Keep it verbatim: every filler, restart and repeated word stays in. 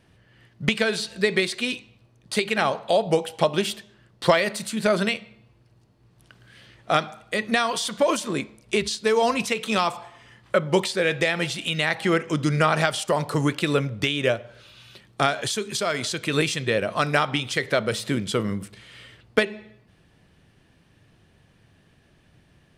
because they basically taken out all books published prior to two thousand eight. Um, and now, supposedly, it's they were only taking off uh, books that are damaged, inaccurate, or do not have strong curriculum data. Uh, so, sorry, circulation data on not being checked out by students or removed. But